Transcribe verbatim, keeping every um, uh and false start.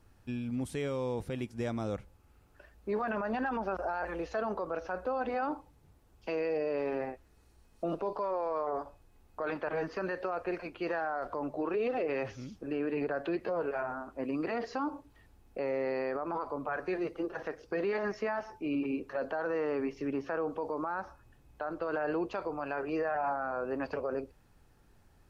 el Museo Félix de Amador? Y bueno, mañana vamos a, a realizar un conversatorio, eh, un poco con la intervención de todo aquel que quiera concurrir, es uh-huh. libre y gratuito la, el ingreso. Eh, vamos a compartir distintas experiencias y tratar de visibilizar un poco más tanto la lucha como la vida de nuestro colectivo.